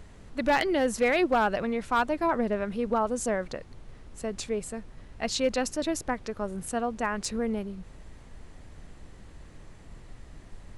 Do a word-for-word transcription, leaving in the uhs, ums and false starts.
"The Breton knows very well that when your father got rid of him he well deserved it," said Teresa, as she adjusted her spectacles and settled down to her knitting.